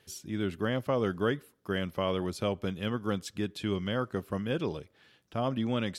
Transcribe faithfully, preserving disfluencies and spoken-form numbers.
Either his grandfather or great-grandfather was helping immigrants get to America from Italy. Tom, do you want to